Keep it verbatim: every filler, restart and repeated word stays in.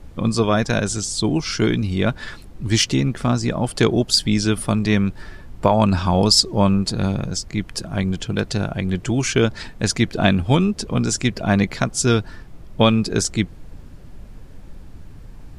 und so weiter. Es ist so schön hier. Wir stehen quasi auf der Obstwiese von dem Bauernhaus und äh, es gibt eigene Toilette, eigene Dusche, es gibt einen Hund und es gibt eine Katze und es gibt